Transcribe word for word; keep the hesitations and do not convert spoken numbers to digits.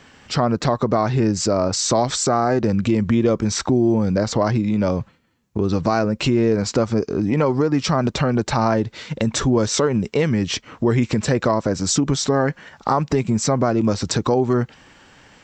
trying to talk about his uh, soft side and getting beat up in school, and that's why he, you know, was a violent kid and stuff, you know, really trying to turn the tide into a certain image where he can take off as a superstar. I'm thinking somebody must have took over